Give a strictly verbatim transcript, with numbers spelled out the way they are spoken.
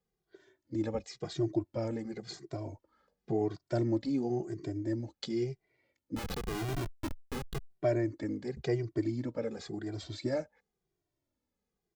ni la participación culpable de mi representado. Por tal motivo, entendemos que nuestro problema para entender que hay un peligro para la seguridad de la sociedad